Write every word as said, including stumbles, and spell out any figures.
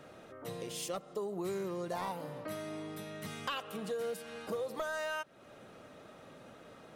They shut the world out. I can just close my eyes.